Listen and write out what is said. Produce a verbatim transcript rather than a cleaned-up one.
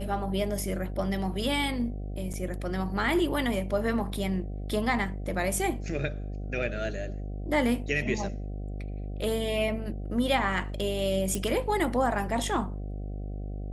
vamos viendo si respondemos bien, eh, si respondemos mal y bueno, y después vemos quién, quién gana, ¿te parece? Bueno, dale, dale. Dale. ¿Quién empieza? Eh, mira, eh, si querés, bueno, puedo arrancar yo.